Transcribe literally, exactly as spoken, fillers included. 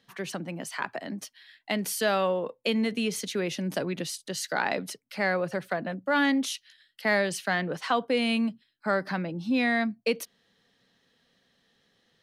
after something has happened. And so in these situations that we just described, Kara with her friend at brunch, Kara's friend with helping, her coming here, it's